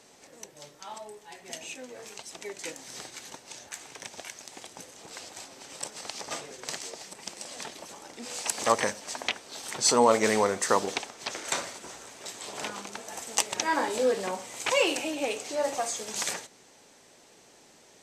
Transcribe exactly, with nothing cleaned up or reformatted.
Oh, I guess. Sure, where it is. Here too. Okay. I just don't want to get anyone in trouble. No, no, you would know. Hey, hey, hey. You had a question.